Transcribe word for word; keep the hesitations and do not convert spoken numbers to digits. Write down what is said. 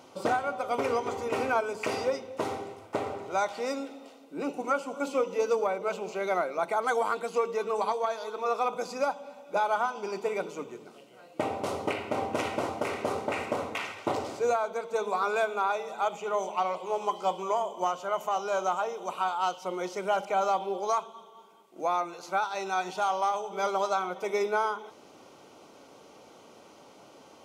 wasaaradda qabiilka mas'uuliyiin la siiyay laakiin ninku meeshuu ka soo jeedo waay meeshuu sheeganayo laakiin annaga waxaan ka soo jeednaa waxa waay ciidamada qalabka sida gaar ahaan militariga ka soo jeednaa sidaa darteed waxaan leenahay abshirow cala xumo ma qabno waa sharafaad leedahay waxa aad samaysay raadkaada muuqda waan israacaynaa insha Allah meel nabadaan tagaynaa